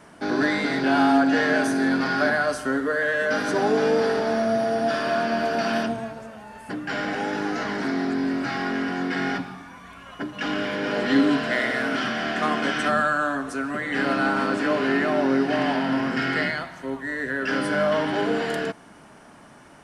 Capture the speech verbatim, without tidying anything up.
Redigest in the past regrets. Oh. You can come to terms and realize you're the only one who can't forgive yourself. Oh.